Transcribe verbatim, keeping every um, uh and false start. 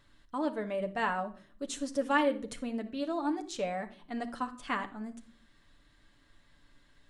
Oliver made a bow, which was divided between the beetle on the chair and the cocked hat on the t-